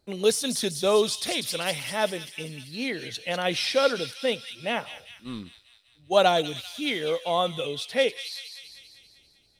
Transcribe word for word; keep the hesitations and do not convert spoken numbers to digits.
listen to those tapes, and I haven't in years, and I shudder to think now mm. what I would hear on those tapes.